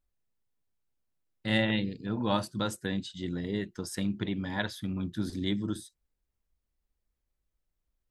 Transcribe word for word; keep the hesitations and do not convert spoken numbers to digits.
É, eu gosto bastante de ler, estou sempre imerso em muitos livros.